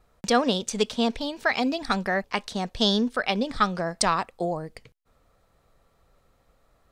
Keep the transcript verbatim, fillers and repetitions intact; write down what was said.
Donate to the Campaign for Ending Hunger at campaign for ending hunger dot org.